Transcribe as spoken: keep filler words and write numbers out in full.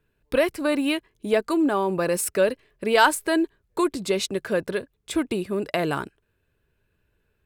پرٛٮ۪تھ ؤرۍ یکم نومبرس کٔر ریاستن کُٹ جشنہٕ خٲطرٕ چھُٹی ہُنٛد اعلان۔